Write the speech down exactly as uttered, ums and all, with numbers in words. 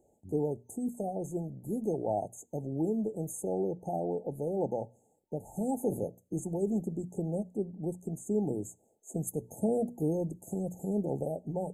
There are two thousand gigawatts of wind and solar power available, but half of it is waiting to be connected with consumers since the current grid can't handle that much.